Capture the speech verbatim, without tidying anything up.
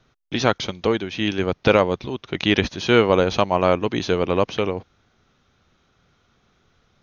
Lisaks on toidu siilivad teravad luud ka kiiresti söövale ja samal ajal lobisevale lapsele oht.